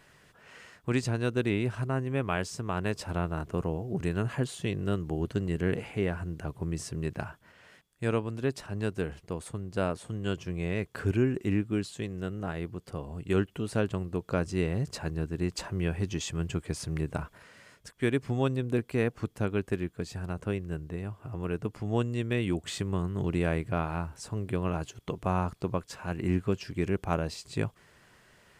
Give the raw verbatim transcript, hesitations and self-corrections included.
우리 자녀들이 하나님의 말씀 안에 자라나도록 우리는 할 수 있는 모든 일을 해야 한다고 믿습니다. 여러분들의 자녀들 또 손자, 손녀 중에 글을 읽을 수 있는 나이부터 열두 살 정도까지의 자녀들이 참여해 주시면 좋겠습니다. 특별히 부모님들께 부탁을 드릴 것이 하나 더 있는데요. 아무래도 부모님의 욕심은 우리 아이가 성경을 아주 또박또박 잘 읽어주기를 바라시지요.